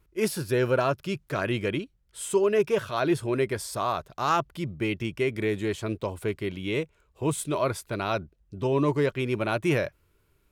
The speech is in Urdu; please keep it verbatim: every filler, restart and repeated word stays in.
اس زیورات کی کاریگری، سونے کے خالص ہونے کے ساتھ آپ کی بیٹی کے گریجویشن تحفے کے لیے حسن اور استناد دونوں کو یقینی بناتی ہے۔